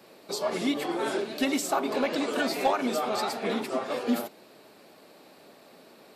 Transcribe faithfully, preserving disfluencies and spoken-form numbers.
político, que ele sabe como é que ele transforma esse processo político e